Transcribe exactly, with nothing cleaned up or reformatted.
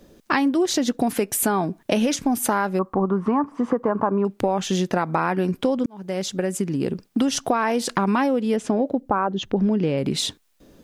A indústria de confecção é responsável por duzentos e setenta mil postos de trabalho em todo o Nordeste brasileiro, dos quais a maioria são ocupados por mulheres.